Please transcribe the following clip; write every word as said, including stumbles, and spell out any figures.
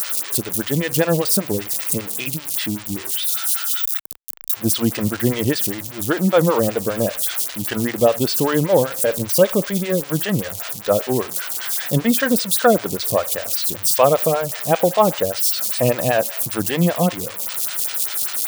to the Virginia General Assembly in eighty-two years. This Week in Virginia History was written by Miranda Burnett. You can read about this story and more at encyclopedia virginia dot org. And be sure to subscribe to this podcast in Spotify, Apple Podcasts, and at Virginia Audio.